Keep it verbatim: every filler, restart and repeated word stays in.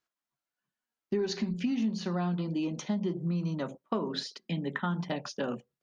There is confusion surrounding the intended meaning of "post" in the context of